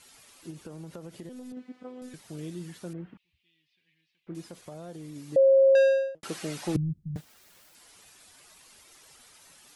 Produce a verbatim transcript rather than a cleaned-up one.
Então não tava querendo com ele justamente porque a polícia para e fica com, com...